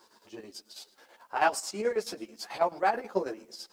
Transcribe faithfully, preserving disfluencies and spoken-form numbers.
Jesus. How serious it is, how radical it is.